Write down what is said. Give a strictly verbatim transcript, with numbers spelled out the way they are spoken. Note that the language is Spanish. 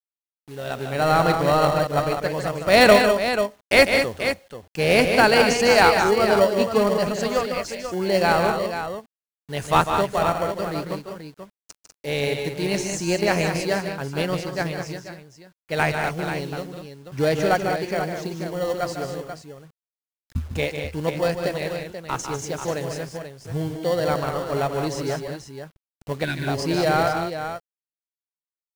y lo de la primera dama y todas las veinte cosas, pero, pero esto, esto, que esta ley sea uno de los íconos de Rosselló es un legado nefasto para Puerto Rico. Eh, tiene siete agencias, al menos siete agencias, que las están uniendo. Yo he hecho la crítica en un sinnúmero de ocasiones que tú no puedes tener a ciencia forense junto de la mano con la policía, porque la policía